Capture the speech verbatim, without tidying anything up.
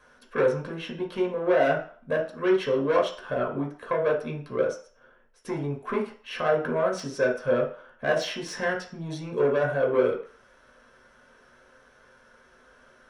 Presently she became aware that Rachel watched her with covert interest, stealing quick, shy glances at her as she sat musing over her work.